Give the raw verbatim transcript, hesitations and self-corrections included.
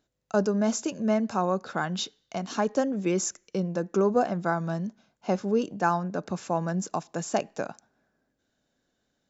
A domestic manpower crunch and heightened risk in the global environment have weighed down the performance of the sector.